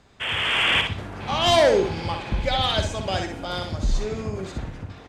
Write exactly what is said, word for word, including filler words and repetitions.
Oh my God, somebody find my shoes.